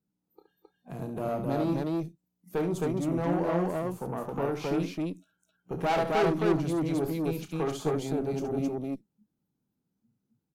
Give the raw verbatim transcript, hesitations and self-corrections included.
And uh, many, many things, things we do know of, of from our prayer sheet, sheet. But God, God, I pray you just be with each person individually.